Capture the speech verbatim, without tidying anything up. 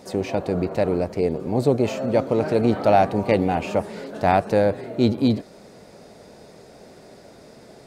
stb. Területén mozog, és gyakorlatilag így találtunk egymásra. Tehát így, így